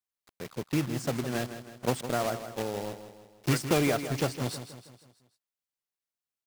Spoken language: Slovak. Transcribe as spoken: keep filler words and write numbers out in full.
ako ty. Dnes sa budeme rozprávať o histórii a súčasnosti